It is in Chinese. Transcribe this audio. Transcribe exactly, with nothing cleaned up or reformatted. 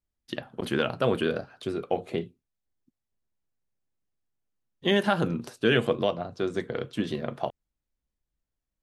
，yeah, 我觉得啦，但我觉得就是 OK，因为它很有点混乱啊，就是这个剧情很跑。